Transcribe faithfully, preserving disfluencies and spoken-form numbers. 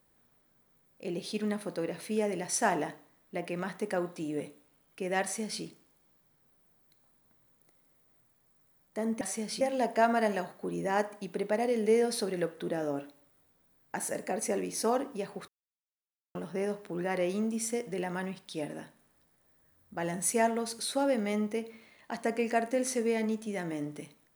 Elegir una fotografía de la sala, la que más te cautive. Quedarse allí. Tantear la cámara en la oscuridad y preparar el dedo sobre el obturador. Acercarse al visor y ajustar con los dedos pulgar e índice de la mano izquierda. Balancearlos suavemente hasta que el cartel se vea nítidamente.